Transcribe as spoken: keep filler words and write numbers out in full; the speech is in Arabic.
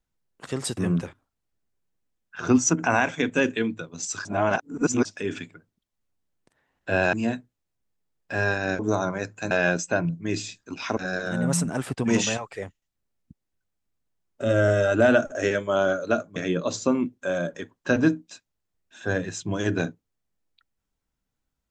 خلصت امتى؟ مم. خلصت، انا عارف هي ابتدت امتى بس خلينا نعمل بس مش اي فكره. آه ثانية. آه الحرب العالميه الثانيه. آه استنى، ماشي الحرب. يعني آه مثلا ألف وتمنمية ماشي. وكام؟ آه لا لا هي ما لا هي اصلا آه ابتدت في اسمه ايه ده.